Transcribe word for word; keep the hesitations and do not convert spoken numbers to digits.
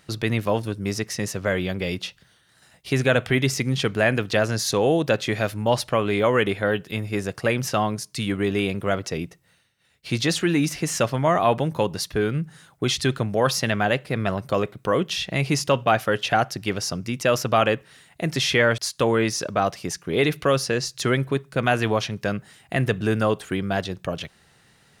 who's been involved with music since a very young age. He's got a pretty signature blend of jazz and soul that you have most probably already heard in his acclaimed songs Do You Really and Gravitate. He just released his sophomore album called The Spoon, which took a more cinematic and melancholic approach, and he stopped by for a chat to give us some details about it and to share stories about his creative process, touring with Kamasi Washington, and the Blue Note Reimagined project.